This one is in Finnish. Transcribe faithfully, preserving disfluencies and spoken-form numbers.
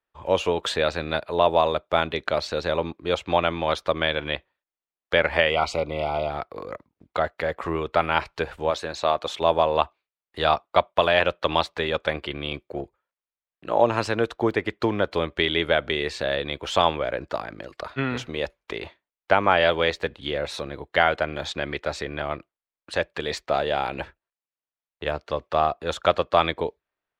osuuksia sinne lavalle bändin kanssa, ja siellä on, jos monenmoista meidän niin perheenjäseniä ja kaikkea crewta nähty vuosien saatossa lavalla, ja kappale ehdottomasti jotenkin niin kuin, no onhan se nyt kuitenkin tunnetuimpia live-biisejä niin kuin Somewhere in Timeilta, mm. jos miettii. Tämä ja Wasted Years on niin kuin käytännössä ne, mitä sinne on settilistaan jäänyt. Ja tota, jos katsotaan niin kuin